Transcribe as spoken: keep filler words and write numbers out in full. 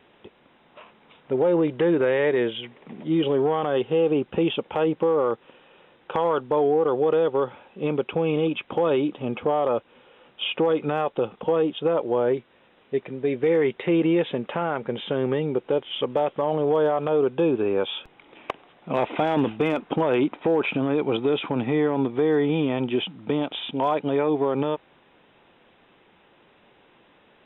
the way we do that is usually run a heavy piece of paper or cardboard or whatever in between each plate and try to straighten out the plates that way. It can be very tedious and time consuming, but that's about the only way I know to do this. Well, I found the bent plate. Fortunately, it was this one here on the very end, just bent slightly over enough